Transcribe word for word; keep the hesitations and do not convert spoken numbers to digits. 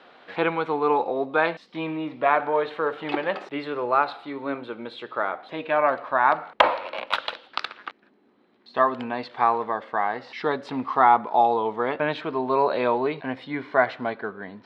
Hit them with a little Old Bay. Steam these bad boys for a few minutes. These are the last few limbs of Mister Krabs. Take out our crab. Start with a nice pile of our fries. Shred some crab all over it. Finish with a little aioli and a few fresh microgreens.